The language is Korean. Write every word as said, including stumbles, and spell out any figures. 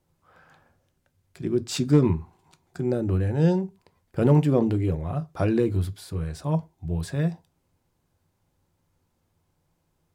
그리고 지금 끝난 노래는 변영주 감독의 영화 발레 교습소에서 못의